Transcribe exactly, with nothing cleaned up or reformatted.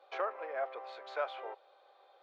Shortly after the successful